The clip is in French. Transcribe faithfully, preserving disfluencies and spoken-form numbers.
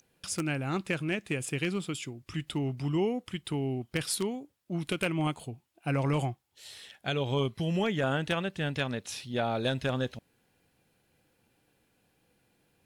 personnel à Internet et à ses réseaux sociaux? Plutôt boulot, plutôt perso ou totalement accro? Alors Laurent. Alors euh, pour moi, il y a Internet et Internet. Il y a l'Internet